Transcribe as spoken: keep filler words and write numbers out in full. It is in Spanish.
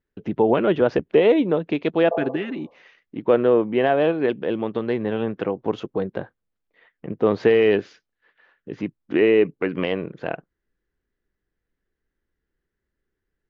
El tipo, bueno, yo acepté y no, ¿qué, qué podía perder? Y, y cuando viene a ver, el, el montón de dinero le entró por su cuenta. Entonces, eh, sí, eh, pues, men, o sea,